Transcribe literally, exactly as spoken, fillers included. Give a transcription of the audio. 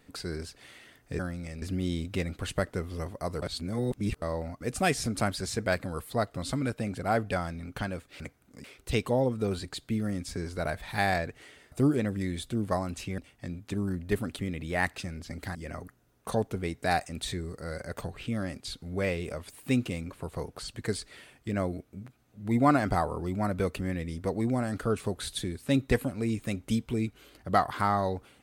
is hearing and is me getting perspectives of others. No, it's nice sometimes to sit back and reflect on some of the things that I've done and kind of take all of those experiences that I've had through interviews, through volunteering, and through different community actions, and kind of, you know, cultivate that into a, a coherent way of thinking for folks. Because, you know, we want to empower, we want to build community, but we want to encourage folks to think differently, think deeply about how